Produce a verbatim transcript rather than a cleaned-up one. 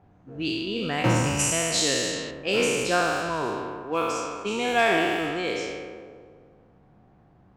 The Emacs extension Ace Java Mode works similarly to this.